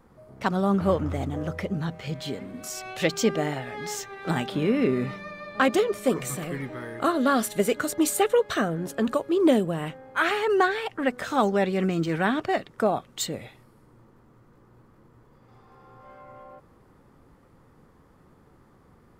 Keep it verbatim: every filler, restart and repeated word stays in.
Come along home then and look at my pigeons. Pretty birds, like you. I don't think so. Our last visit cost me several pounds and got me nowhere. I might recall where your mangy rabbit got to.